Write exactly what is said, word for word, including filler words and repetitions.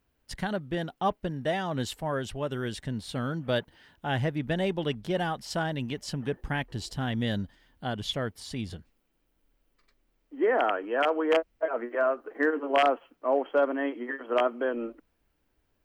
It's kind of been up and down as far as weather is concerned, but uh, have you been able to get outside and get some good practice time in uh, to start the season? Yeah, yeah, we have. Yeah, here in the last oh seven, eight years that I've been